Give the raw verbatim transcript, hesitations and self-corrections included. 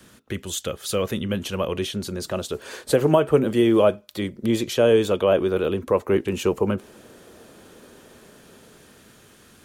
people's stuff. So I think you mentioned about auditions and this kind of stuff. So from my point of view, I do music shows. I go out with a little improv group doing short filming.